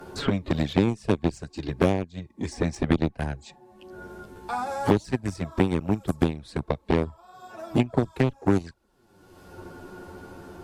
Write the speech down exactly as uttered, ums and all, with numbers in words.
sua inteligência, versatilidade e sensibilidade. Você desempenha muito bem o seu papel em qualquer coisa